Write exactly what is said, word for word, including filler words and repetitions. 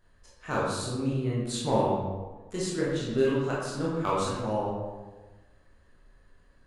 House so mean and small, this wretched little hut's no house at all.